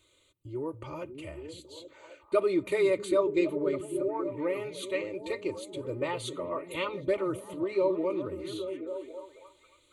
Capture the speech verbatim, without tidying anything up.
your podcasts. W K X L gave away four grandstand tickets to the NASCAR Am Better three oh one race.